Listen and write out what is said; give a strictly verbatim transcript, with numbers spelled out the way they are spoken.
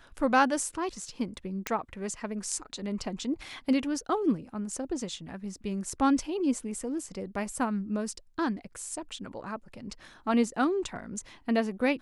forbade the slightest hint being dropped of his having such an intention, and it was only on the supposition of his being spontaneously solicited by some most unexceptionable applicant, on his own terms, and as a great